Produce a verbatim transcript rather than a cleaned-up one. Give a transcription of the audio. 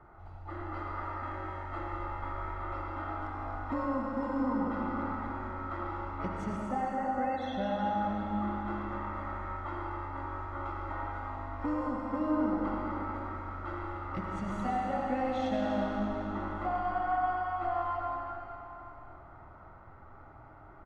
It's a celebration. Ooh, ooh. It's a celebration.